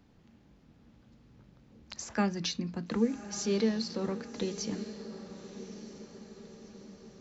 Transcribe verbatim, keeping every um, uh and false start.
сказочный патруль серия сорок третья